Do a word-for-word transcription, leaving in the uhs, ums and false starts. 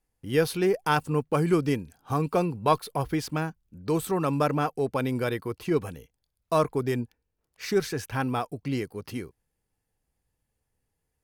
यसले आफ्नो पहिलो दिन हङकङ बक्स अफिसमा दोस्रो नम्बरमा ओपनिङ गरेको थियो भने अर्को दिन शीर्ष स्थानमा उक्लिएको थियो।